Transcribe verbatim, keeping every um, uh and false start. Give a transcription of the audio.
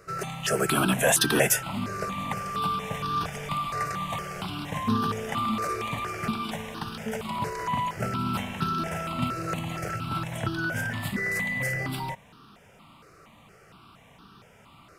Shall we go and investigate?